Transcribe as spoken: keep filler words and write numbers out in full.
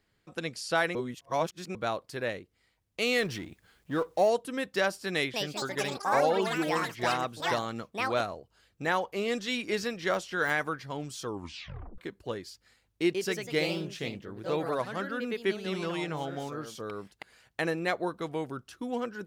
Something exciting we should caution about today. Angie, your ultimate destination for getting all your jobs done well. Now, Angie isn't just your average home service marketplace. It's, it's a, a game changer with over one hundred fifty million homeowners served and a network of over two hundred